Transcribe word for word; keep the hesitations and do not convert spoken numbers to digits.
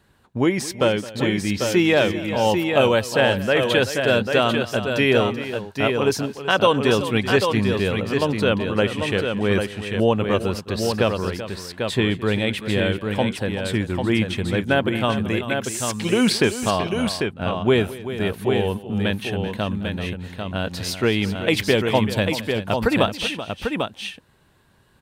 We spoke to the C E O of O S N. They've just uh, done a deal. Uh, well, it's an add-on deal to an existing deal, a long-term relationship with Warner Brothers Discovery to bring H B O content to the region. They've now become the exclusive partner uh, with the aforementioned company uh, to stream H B O content uh, pretty much, uh, pretty much.